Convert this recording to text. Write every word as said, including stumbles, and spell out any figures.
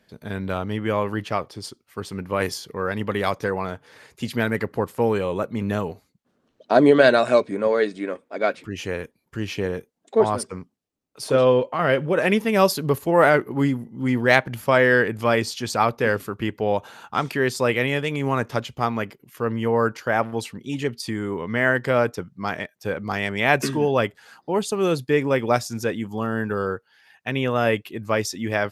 and uh, maybe I'll reach out to s- for some advice, or anybody out there want to teach me how to make a portfolio. Let me know. I'm your man. I'll help you. No worries, Gino. I got you. Appreciate it. Appreciate it. Of course, man. Awesome. So, all right. What? Anything else before I, we we rapid fire advice just out there for people? I'm curious. Like anything you want to touch upon, like from your travels from Egypt to America to my to Miami Ad School. Like, what were some of those big like lessons that you've learned, or any like advice that you have